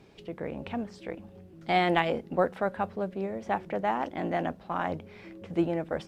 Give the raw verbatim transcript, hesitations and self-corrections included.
degree in chemistry. And I worked for a couple of years after that and then applied to the University